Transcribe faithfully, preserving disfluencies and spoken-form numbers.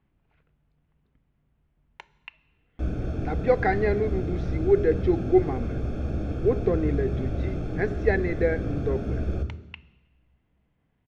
Tapioka nye nuɖuɖu si woɖe tso goma me. Wotɔnɛ le dzo dzi hesianɛ ɖe ŋdɔgbe.